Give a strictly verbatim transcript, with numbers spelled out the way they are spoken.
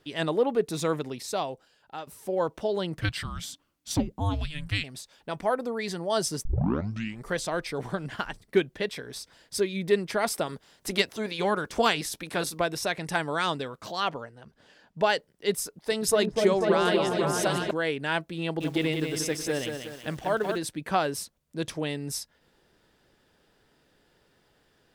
and a little bit deservedly so, uh, for pulling pitchers so early in games. Now, part of the reason was is Randy and Chris Archer were not good pitchers, so you didn't trust them to get through the order twice because by the second time around, they were clobbering them. But it's things like things Joe like Ryan and Sonny Gray not being able to get into the sixth inning. And part of it is because the Twins